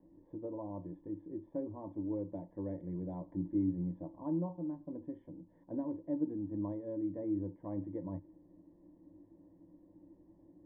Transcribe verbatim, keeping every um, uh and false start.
to the largest. It's, it's so hard to word that correctly without confusing yourself. I'm not a mathematician, and that was evident in my early days of trying to get my